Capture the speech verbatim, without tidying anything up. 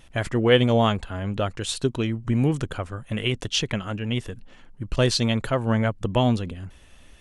After waiting a long time, Doctor Stukely removed the cover and ate the chicken underneath it, replacing and covering up the bones again.